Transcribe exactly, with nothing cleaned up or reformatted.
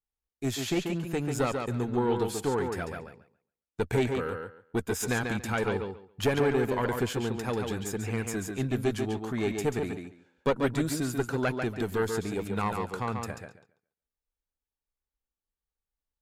is shaking things up in the world of storytelling. The paper, with the snappy title, Generative Artificial Intelligence Enhances Individual Creativity, but Reduces the Collective Diversity of Novel Content,